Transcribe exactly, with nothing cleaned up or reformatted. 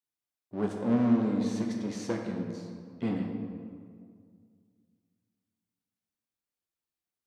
with only sixty seconds in it.